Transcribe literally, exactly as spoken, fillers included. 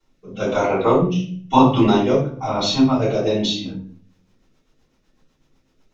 de carrerons pot donar lloc a la seva decadència.